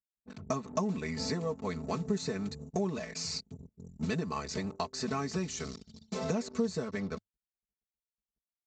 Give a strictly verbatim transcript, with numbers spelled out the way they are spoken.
of only zero point one percent or less, minimizing oxidization, thus preserving the